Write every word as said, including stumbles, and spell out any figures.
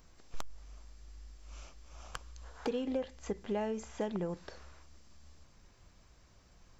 триллер цепляюсь за лед